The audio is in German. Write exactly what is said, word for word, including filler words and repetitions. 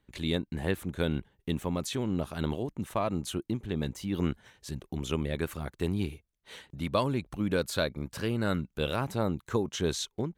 Klienten helfen können, Informationen nach einem roten Faden zu implementieren, sind umso mehr gefragt denn je. Die Baulig-Brüder zeigen Trainern, Beratern, Coaches und